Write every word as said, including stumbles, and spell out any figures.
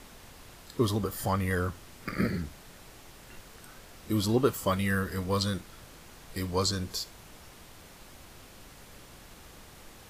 it was a little bit funnier. It was a little bit funnier. It wasn't, it wasn't,